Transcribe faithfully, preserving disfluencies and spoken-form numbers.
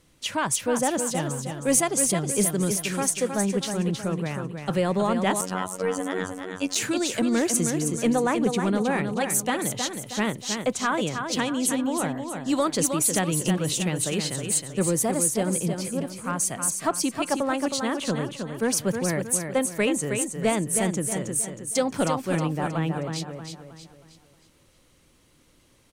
Trust Rosetta Stone. Rosetta Stone is the most trusted language learning program available on desktop or as an app. It truly immerses you in the language you want to learn, like Spanish, French, Italian, Chinese, and more. You won't just be studying English translations. The Rosetta Stone intuitive process helps you pick up a language naturally, first with words, then phrases, then sentences. Don't put off learning that language.